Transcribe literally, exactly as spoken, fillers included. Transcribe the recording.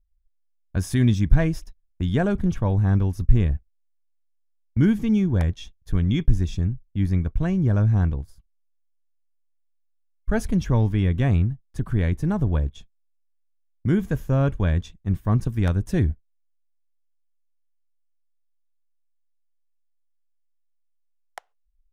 As soon as you paste, the yellow control handles appear. Move the new wedge to a new position using the plain yellow handles. Press control V again to create another wedge. Move the third wedge in front of the other two.